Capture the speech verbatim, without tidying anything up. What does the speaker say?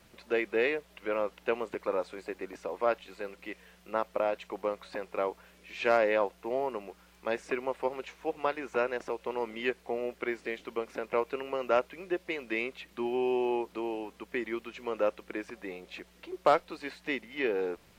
da ideia, tiveram até umas declarações aí dele Salvati, dizendo que na prática o Banco Central já é autônomo, mas seria uma forma de formalizar nessa autonomia com o presidente do Banco Central tendo um mandato independente do, do, do período de mandato do presidente. Que impactos isso teria